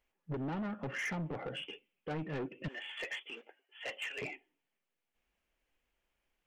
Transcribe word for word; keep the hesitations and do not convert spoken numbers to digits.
The manor of Shamblehurst died out in the sixteenth century.